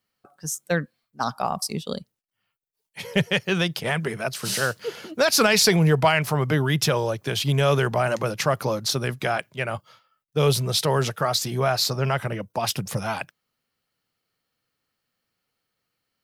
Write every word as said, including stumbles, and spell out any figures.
because they're knockoffs usually. They can be, that's for sure. That's a nice thing when you're buying from a big retailer like this. You know they're buying it by the truckload, so they've got, you know, those in the stores across the U S, so they're not going to get busted for that.